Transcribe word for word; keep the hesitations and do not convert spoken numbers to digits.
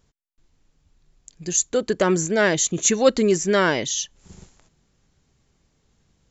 да что ты там знаешь ничего ты не знаешь